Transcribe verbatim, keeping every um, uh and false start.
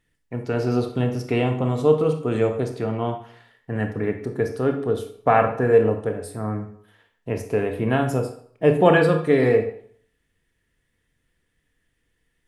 Entonces esos clientes que llegan con nosotros, pues yo gestiono en el proyecto que estoy, pues parte de la operación este, de finanzas. Es por eso que